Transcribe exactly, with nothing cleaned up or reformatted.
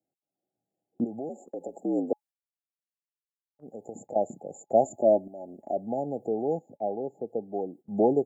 Любовь — это книга. Это сказка. Сказка — обман. Обман — это ложь, а ложь — это боль. Боль —